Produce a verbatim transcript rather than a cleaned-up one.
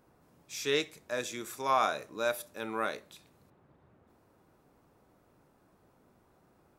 Shake as you fly, left and right.